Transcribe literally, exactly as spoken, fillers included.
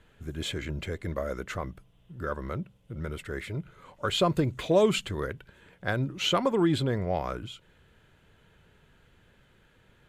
the decision taken by the Trump government administration, or something close to it. And some of the reasoning was